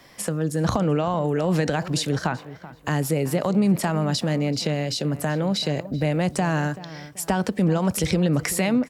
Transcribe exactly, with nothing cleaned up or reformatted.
אבל זה נכון, הוא לא, הוא לא עובד רק בשבילך. אז זה עוד ממצא ממש מעניין ש, שמצאנו, שבאמת הסטארט-אפים לא מצליחים למקסם